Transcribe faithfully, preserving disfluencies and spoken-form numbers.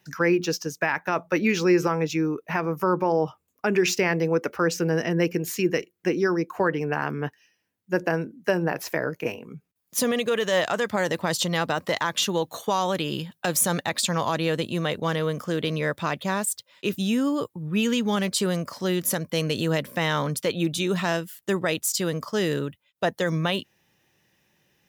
great just as backup. But usually as long as you have a verbal understanding with the person and, and they can see that that you're recording them, that then then that's fair game. So I'm going to go to the other part of the question now about the actual quality of some external audio that you might want to include in your podcast. If you really wanted to include something that you had found that you do have the rights to include, but there might